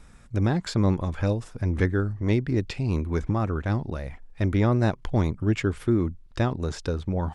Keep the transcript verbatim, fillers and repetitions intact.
The maximum of health and vigor may be attained with moderate outlay, and beyond that point richer food doubtless does more